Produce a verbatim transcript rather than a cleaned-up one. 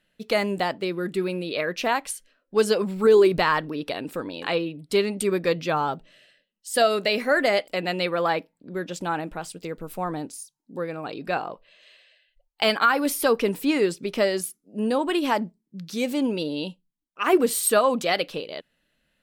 weekend that they were doing the air checks was a really bad weekend for me. I didn't do a good job. So they heard it, and then they were like, we're just not impressed with your performance. We're going to let you go. And I was so confused because nobody had given me, I was so dedicated.